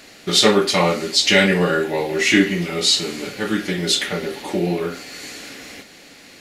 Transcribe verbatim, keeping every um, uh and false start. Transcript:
The summertime, it's January while we're shooting this, and everything is kind of cooler.